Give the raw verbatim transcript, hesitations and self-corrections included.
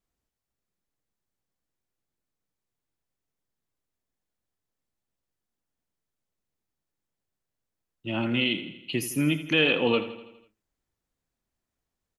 Yani kesinlikle olabilir.